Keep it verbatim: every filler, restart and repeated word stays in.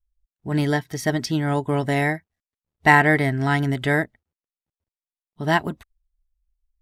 when he left the seventeen-year-old girl there, battered and lying in the dirt? Well, that would